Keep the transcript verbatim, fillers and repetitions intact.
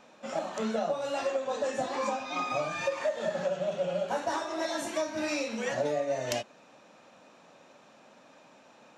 Huwag lang kayo magtay sa pusa. Hantahan mo na lang si Catherine. Ay, ay, ay.